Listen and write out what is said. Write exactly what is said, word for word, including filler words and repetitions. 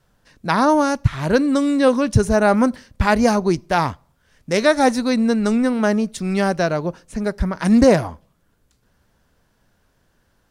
나와 다른 능력을 저 사람은 발휘하고 있다. 내가 가지고 있는 능력만이 중요하다라고 생각하면 안 돼요.